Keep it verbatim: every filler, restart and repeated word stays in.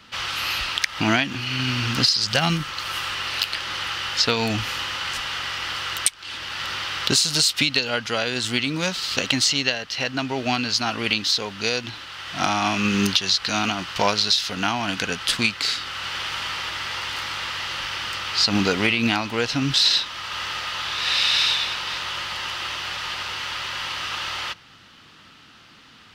Alright, this is done. So this is the speed that our drive is reading with. I can see that head number one is not reading so good. Um, just gonna pause this for now, and I gotta tweak some of the reading algorithms.